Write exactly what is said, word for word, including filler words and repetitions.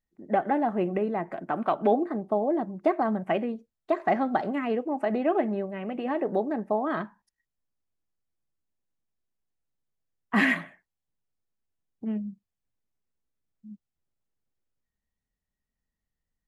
đợt đó là Huyền đi là tổng cộng bốn thành phố, là chắc là mình phải đi chắc phải hơn bảy ngày đúng không? Phải đi rất là nhiều ngày mới đi hết được bốn thành phố hả? À, ừ.